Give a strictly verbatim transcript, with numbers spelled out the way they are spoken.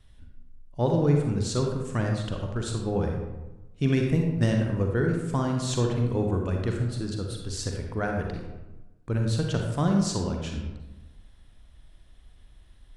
all the way from the south of France to Upper Savoy. He may think then of a very fine sorting over by differences of specific gravity, but in such a fine selection,